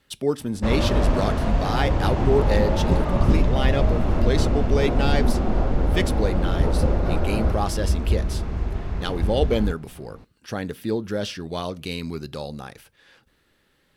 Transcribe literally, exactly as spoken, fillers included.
Sportsman's Nation is brought to you by Outdoor Edge and their complete lineup of replaceable blade knives, fixed blade knives, and game processing kits. Now, we've all been there before, trying to field dress your wild game with a dull knife.